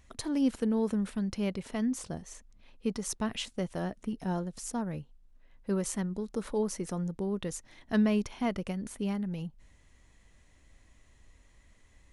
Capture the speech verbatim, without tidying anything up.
Not to leave the northern frontier defenceless, he dispatched thither the Earl of Surrey, who assembled the forces on the borders and made head against the enemy.